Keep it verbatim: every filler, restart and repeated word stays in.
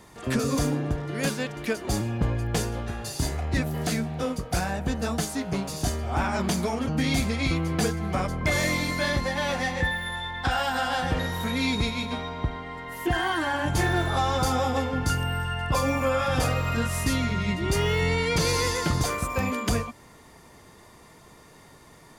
Cool, is it cool? If you arrive and don't see me, I'm gonna be with my baby. I'm free, flying all over the sea.